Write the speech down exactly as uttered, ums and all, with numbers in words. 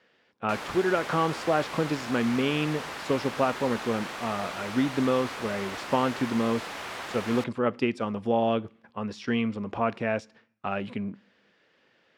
Uh, Twitter.com slash Clintus is my main social platform. It's where I'm, uh, I read the most, where I respond to the most. So if you're looking for updates on the vlog, on the streams, on the podcast, uh, you can